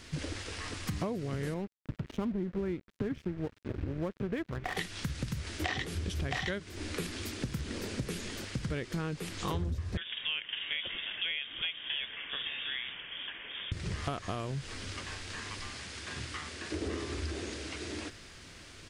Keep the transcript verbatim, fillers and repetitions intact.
Oh well, some people eat sushi. What's the difference? It tastes good, but it kind of almost. Uh oh.